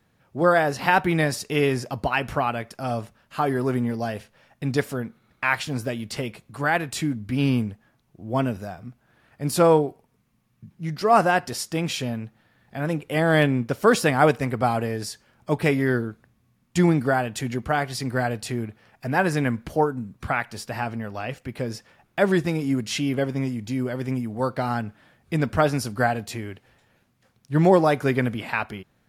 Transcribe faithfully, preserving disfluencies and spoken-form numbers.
Whereas happiness is a byproduct of how you're living your life and different actions that you take, gratitude being one of them. And so you draw that distinction. And I think, Aaron, the first thing I would think about is, okay, you're doing gratitude, you're practicing gratitude, and that is an important practice to have in your life, because everything that you achieve, everything that you do, everything that you work on in the presence of gratitude, you're more likely going to be happy.